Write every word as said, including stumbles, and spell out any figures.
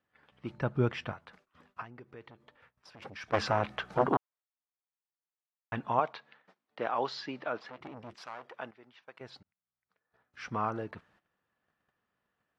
liegt der Bürgstadt, eingebettet zwischen Spessart und ein Ort, der aussieht, als hätte ihn die Zeit ein wenig vergessen. Schmale Ge